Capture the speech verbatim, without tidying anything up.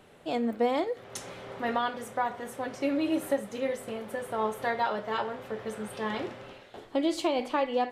in the bin. My mom just brought this one to me. It says Dear Santa, so I'll start out with that one for Christmas time. I'm just trying to tidy up